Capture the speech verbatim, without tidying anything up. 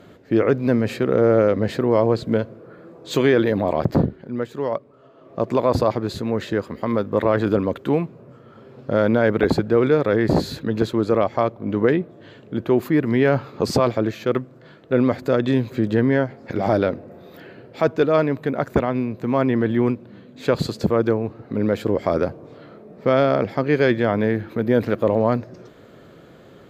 في عندنا مشروع, مشروع هو اسمه صغير الإمارات. المشروع أطلقه صاحب السمو الشيخ محمد بن راشد المكتوم نائب رئيس الدولة رئيس مجلس وزراء حاكم دبي لتوفير مياه الصالحة للشرب للمحتاجين في جميع العالم. حتى الآن يمكن أكثر عن ثمانية مليون شخص استفادوا من المشروع هذا. فالحقيقة يعني مدينة القروان